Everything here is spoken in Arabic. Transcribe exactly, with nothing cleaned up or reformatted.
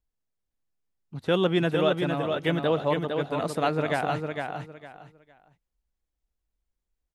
ما يلا بينا دلوقتي، انا جامد اول حوار ده بجد، انا اصلا عايز ارجع عايز ارجع